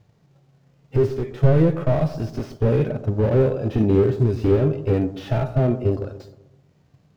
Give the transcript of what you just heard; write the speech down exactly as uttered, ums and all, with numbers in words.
His Victoria Cross is displayed at the Royal Engineers Museum in Chatham, England.